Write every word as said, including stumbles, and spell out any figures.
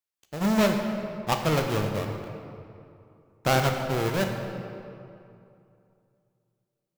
정말 맛깔나게 연구합니다. 다이나믹 프로그램의